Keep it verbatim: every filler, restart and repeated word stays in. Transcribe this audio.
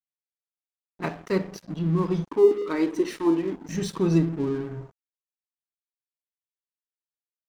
La tête du moricaud a été fendue jusqu'aux épaules.